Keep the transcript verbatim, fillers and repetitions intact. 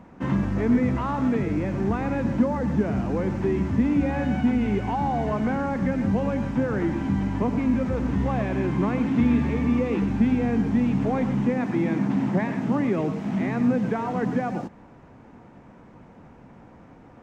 In the Omni, Atlanta, Georgia, with the T N T All-American Pulling Series. Hooking to the sled is nineteen eighty-eight T N T points champion Pat Friel and the Dollar Devil.